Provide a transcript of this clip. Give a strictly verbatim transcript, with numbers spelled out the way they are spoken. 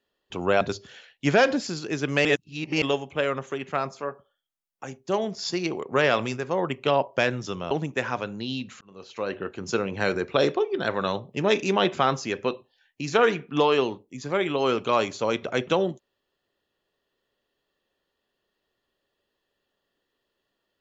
Juventus. Juventus is, is amazing. He'd be a love a player on a free transfer. I don't see it with Real. I mean, they've already got Benzema. I don't think they have a need for another striker considering how they play, but you never know. He might he might fancy it, but he's very loyal. He's a very loyal guy, so I, I don't